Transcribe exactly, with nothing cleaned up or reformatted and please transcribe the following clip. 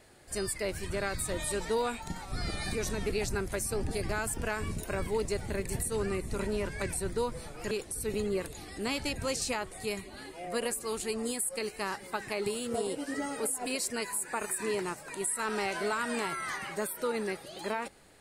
Тенская федерация дзюдо в южнобережном поселке Гаспро проводит традиционный турнир по дзюдо «Сувенир». На этой площадке выросло уже несколько поколений успешных спортсменов и, самое главное, достойных граждан.